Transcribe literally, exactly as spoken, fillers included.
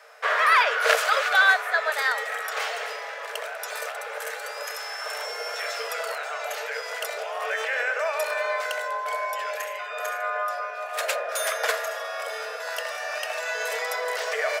Hey! Go find someone else! Just to the ground if you wanna get up. You need